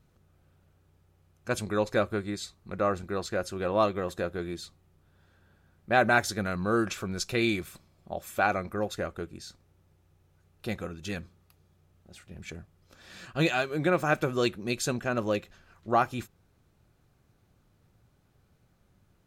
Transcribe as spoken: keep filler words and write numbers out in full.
Got some Girl Scout cookies. My daughter's in Girl Scouts, so we got a lot of Girl Scout cookies. Mad Max is going to emerge from this cave all fat on Girl Scout cookies. Can't go to the gym. That's for damn sure. I mean, I'm going to have to like make some kind of like Rocky